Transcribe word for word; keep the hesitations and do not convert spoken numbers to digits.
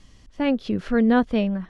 Thank you for nothing.